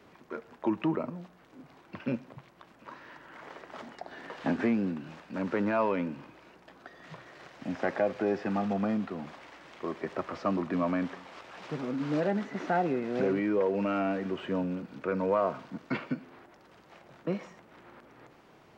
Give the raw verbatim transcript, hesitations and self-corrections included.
cultura, ¿no? En fin, me he empeñado en, en sacarte de ese mal momento por lo que estás pasando últimamente. Pero no era necesario, yo... Debido a una ilusión renovada. ¿Ves?